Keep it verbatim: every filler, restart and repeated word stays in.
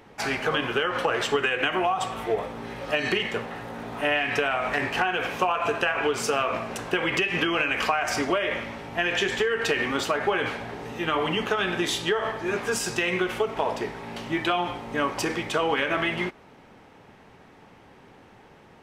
to come into their place where they had never lost before and beat them. And, uh, and kind of thought that that was, uh, that we didn't do it in a classy way. And it just irritated him. It was like, wait a minute, you know, when you come into these, you're, this is a dang good football team. You don't, you know, tippy toe in. I mean, you